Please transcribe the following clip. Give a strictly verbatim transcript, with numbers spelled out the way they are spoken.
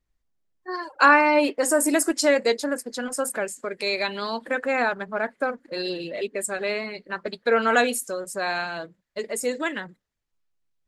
Ay, o sea, sí lo escuché, de hecho lo escuché en los Oscars, porque ganó, creo que a mejor actor, el, el que sale en la película, pero no la he visto, o sea, es- es- sí es buena.